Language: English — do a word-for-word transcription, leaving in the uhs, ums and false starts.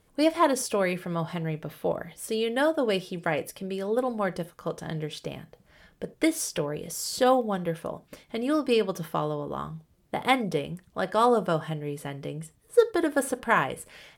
We have had a story from O. Henry before, so you know the way he writes can be a little more difficult to understand. But this story is so wonderful, and you will be able to follow along. The ending, like all of O. Henry's endings, is a bit of a surprise,